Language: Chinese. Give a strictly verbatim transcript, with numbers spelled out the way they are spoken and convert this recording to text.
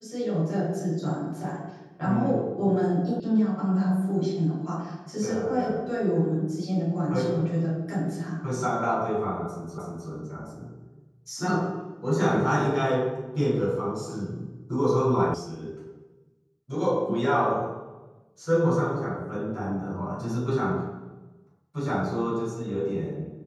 是有这个自传在，然后嗯。我们硬硬要帮他付钱的话，其实对啊对啊。会对于我们之间的关系，会我觉得更差。会伤到对方的自尊自尊这样子。那是。我想他应该变个方式，如果说暖食，如果不要生活上不想分担的话，就是不想不想说就是有点